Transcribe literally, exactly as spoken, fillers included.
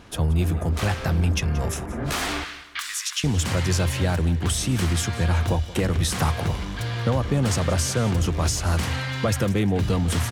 a um nível completamente novo. Existimos para desafiar o impossível e superar qualquer obstáculo. Não apenas abraçamos o passado, mas também moldamos o futuro.